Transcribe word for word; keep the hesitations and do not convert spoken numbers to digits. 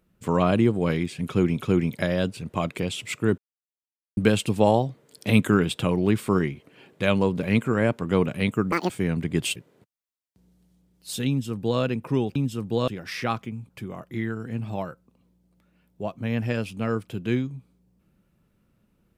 a variety of ways, including including ads and podcast subscriptions. Best of all, Anchor is totally free. Download the Anchor app or go to anchor dot f m to get started. Scenes of blood and cruelty scenes of blood are shocking to our ear and heart. What man has nerve to do?